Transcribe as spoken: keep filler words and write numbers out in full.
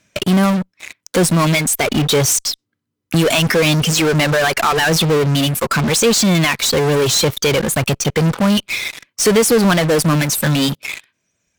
you know, those moments that you just, you anchor in because you remember like, oh, that was a really meaningful conversation and actually really shifted. It was like a tipping point. So this was one of those moments for me.